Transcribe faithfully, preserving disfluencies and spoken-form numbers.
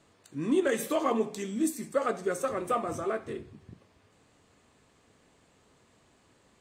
Ni na histoire à mokili Lucifer adversaire en Zamba Zalate.